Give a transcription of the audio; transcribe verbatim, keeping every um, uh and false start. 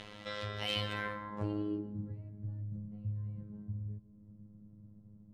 I am